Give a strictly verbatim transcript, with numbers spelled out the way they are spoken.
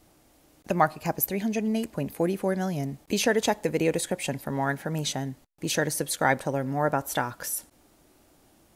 The market cap is three hundred eight point four four million dollars. Be sure to check the video description for more information. Be sure to subscribe to learn more about stocks.